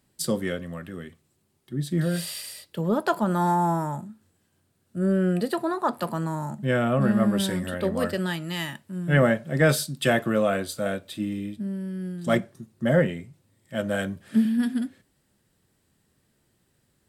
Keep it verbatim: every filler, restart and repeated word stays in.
Sylvia anymore, do we? Do we see her? どうだったかなうん、出てこなかったかな Yeah, I don't remember seeing her anymore. ちょっと覚えてないね。Anyway, I guess Jack realized that he liked Mary, and then